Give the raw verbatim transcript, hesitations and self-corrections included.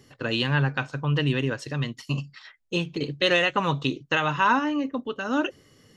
traían a la casa con delivery, básicamente. Este, pero era como que trabajaba en el computador